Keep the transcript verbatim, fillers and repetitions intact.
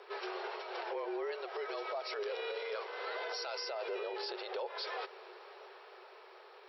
Well, we're in the Brunel battery at the um, south side of the old city docks.